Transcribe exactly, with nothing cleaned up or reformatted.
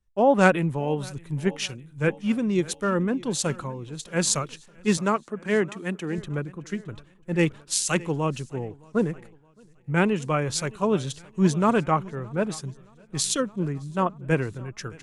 All that involves the conviction that even the experimental psychologist, as such, is not prepared to enter into medical treatment, and a psychological clinic, managed by a psychologist who is not a doctor of medicine, is certainly not better than a church.